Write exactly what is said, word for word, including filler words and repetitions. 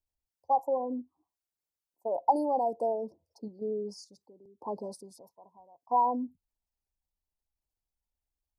platform for anyone out there to use. Just go to podcasters dot spotify dot com.